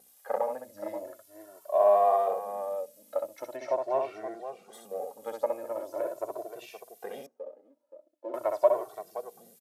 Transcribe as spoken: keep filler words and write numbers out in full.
карманных денег, а, там что-то еще отложить смог. Ну, то есть там, например, за это было тысяча триста, только рассматривать, рассматривать.